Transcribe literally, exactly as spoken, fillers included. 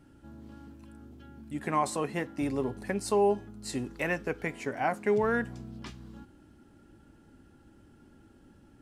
You can also hit the little pencil to edit the picture afterward.